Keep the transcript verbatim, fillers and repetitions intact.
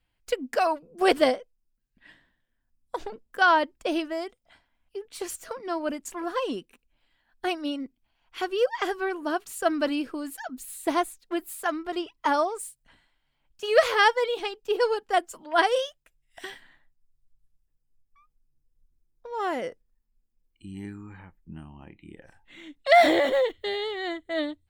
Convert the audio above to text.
to go with it. Oh, God, David, you just don't know what it's like. I mean, have you ever loved somebody who's obsessed with somebody else? Do you have any idea what that's like? What? You have no idea.